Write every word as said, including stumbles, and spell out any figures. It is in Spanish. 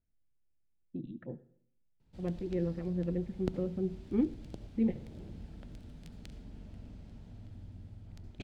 Y po. Aparte que los ramos de repente son todos tan... ¿Mm? Dime.